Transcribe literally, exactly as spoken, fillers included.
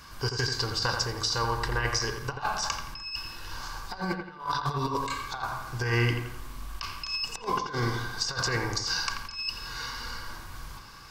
the system settings, so we can exit that. And now have a look at the function settings.